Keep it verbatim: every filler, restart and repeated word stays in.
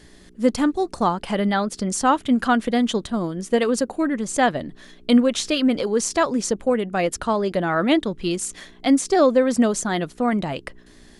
The temple clock had announced in soft and confidential tones that it was a quarter to seven, in which statement it was stoutly supported by its colleague on our mantelpiece, and still there was no sign of Thorndyke.